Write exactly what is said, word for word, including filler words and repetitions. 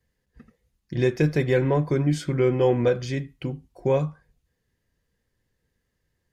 Il était également connu sous le nom Majid Doukhouas.